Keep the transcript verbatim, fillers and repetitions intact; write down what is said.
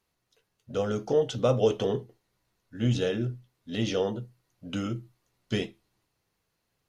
Dans le conte bas-breton, Luzel, légende, deux, p.